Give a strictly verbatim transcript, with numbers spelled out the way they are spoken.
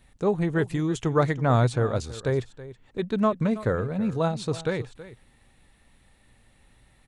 Though he refused to recognize her as a state, it did not make her any less a state.